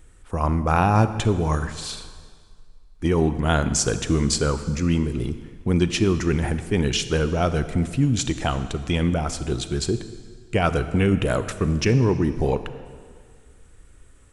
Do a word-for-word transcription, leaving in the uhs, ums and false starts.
From bad to worse, the old man said to himself dreamily when the children had finished their rather confused account of the ambassador's visit, gathered no doubt from general report.